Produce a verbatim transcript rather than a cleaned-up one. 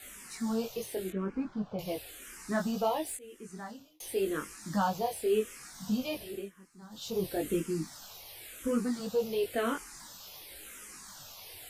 छुए इस समझौते के तहत रविवार से इजरायली सेना गाजा से धीरे धीरे हटना शुरू कर देगी। पूर्व लेबर नेता